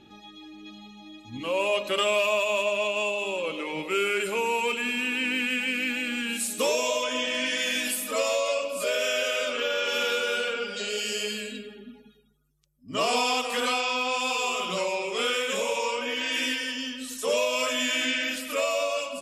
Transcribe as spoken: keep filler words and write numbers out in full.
На Краловій голі стоїть стром зелений, на Краловій голі стоїть стром